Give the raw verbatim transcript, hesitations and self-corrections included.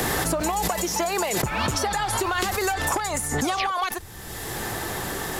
So nobody shaming. Shout outs to my heavy load queens.